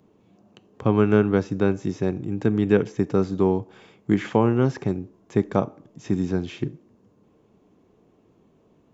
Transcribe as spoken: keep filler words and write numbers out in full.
permanent residence is an intermediate status though which foreigners can take up citizenship